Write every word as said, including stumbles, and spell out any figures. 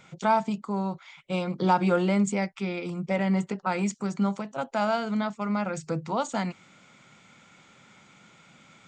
tráfico, em, la violencia que impera en este país, pues no fue tratada de una forma respetuosa.